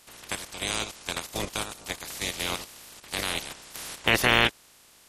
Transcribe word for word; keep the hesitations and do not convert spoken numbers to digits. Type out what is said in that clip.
territorial de la Junta de Castilla y León en Ávila. Ese